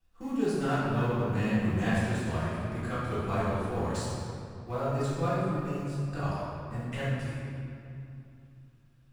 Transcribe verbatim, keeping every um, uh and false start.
Who does not know a man who masters life becomes a vital force, while his wife remains dull and empty?